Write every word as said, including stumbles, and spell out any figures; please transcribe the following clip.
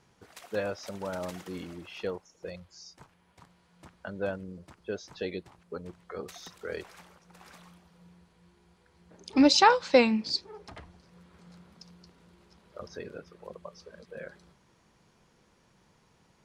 there somewhere on the shelf things, and then just take it when it goes straight. On the shelf things? I'll say there's a water monster in there.